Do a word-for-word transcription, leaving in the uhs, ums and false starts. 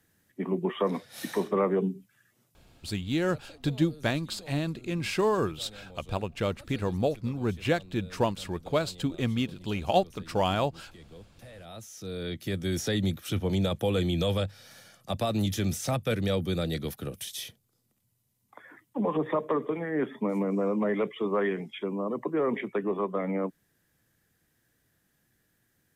It was a year to dupe banks and insurers. Appellate Judge Peter Moulton rejected Trump's request to immediately halt the trial. Teraz, kiedy Sejmik przypomina pole minowe, a pan niczym saper miałby na niego wkroczyć. No może saper to nie jest na, na, najlepsze zajęcie, no ale podjąłem się tego zadania.